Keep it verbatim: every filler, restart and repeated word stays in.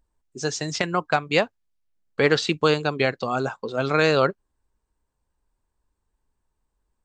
Esa esencia no cambia, pero sí pueden cambiar todas las cosas alrededor.